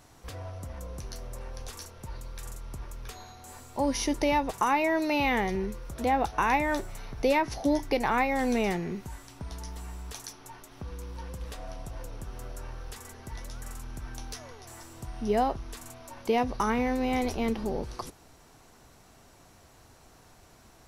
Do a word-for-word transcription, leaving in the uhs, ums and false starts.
Oh shoot, they have Iron Man. They have Iron, they have Hulk and Iron Man. Yup, they have Iron Man and Hulk.